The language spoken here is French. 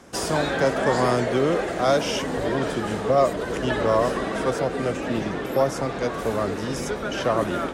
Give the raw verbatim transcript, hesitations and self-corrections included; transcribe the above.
cent quatre-vingt-deux H, route du Bas Privas, soixante-neuf mille trois cent quatre-vingt-dix Charlie.